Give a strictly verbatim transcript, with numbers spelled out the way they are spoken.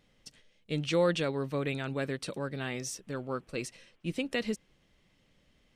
in Georgia were voting on whether to organize their workplace. Do you think that his